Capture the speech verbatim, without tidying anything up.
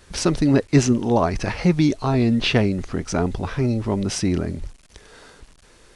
something that isn't light, a heavy iron chain, for example, hanging from the ceiling.